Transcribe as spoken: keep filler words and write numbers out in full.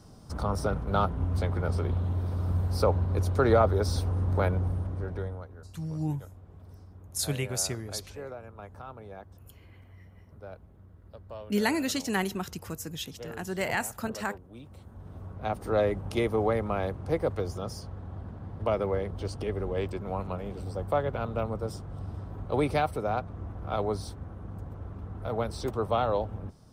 It's constant, not synchronicity. So it's pretty obvious when you're doing what you're supposed to be doing. Zu Lego Serious Play. Die lange Geschichte, nein, ich mache die kurze Geschichte. Also der Erstkontakt. After I gave away my pickup business, by the way, just gave it away, didn't want money, just was like, fuck it, I'm done with this. A week after that, I was, I went super viral.